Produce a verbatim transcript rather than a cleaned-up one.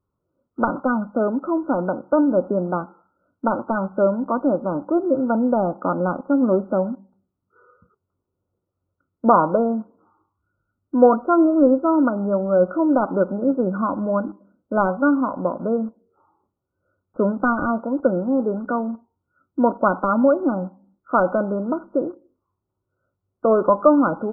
Bạn càng sớm không phải bận tâm về tiền bạc, bạn càng sớm có thể giải quyết những vấn đề còn lại trong lối sống. Bỏ bê. Một trong những lý do mà nhiều người không đạt được những gì họ muốn là do họ bỏ bê. Chúng ta ai cũng từng nghe đến câu, một quả táo mỗi ngày, khỏi cần đến bác sĩ. Tôi có câu hỏi thú